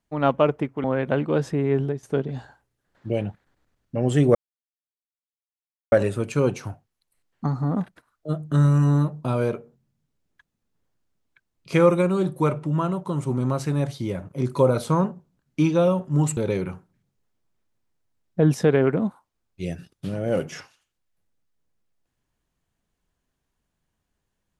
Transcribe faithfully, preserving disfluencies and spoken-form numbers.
una partícula mover, algo así es la historia. Bueno, vamos igual. Es ocho ocho. Ajá. Ah, ah, a ver, ¿qué órgano del cuerpo humano consume más energía? ¿El corazón, hígado, músculo, cerebro? El cerebro. Bien, nueve ocho.